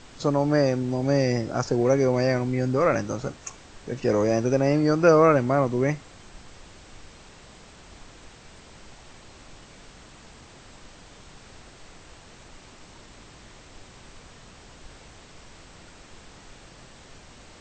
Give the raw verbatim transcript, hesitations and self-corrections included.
eso no me, no me asegura que yo me vaya a ganar un millón de dólares. Entonces, yo quiero obviamente tener un millón de dólares, hermano, ¿tú qué?